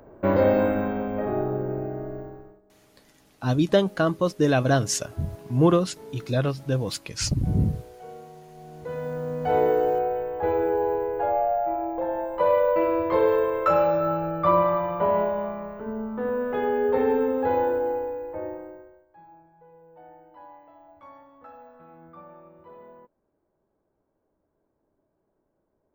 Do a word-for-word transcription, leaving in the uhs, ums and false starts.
Habita en campos de labranza, muros y claros de bosques.